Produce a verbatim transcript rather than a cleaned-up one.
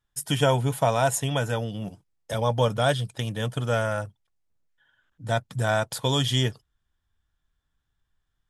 se tu já ouviu falar, assim, mas é um, é uma abordagem que tem dentro da, da, da psicologia.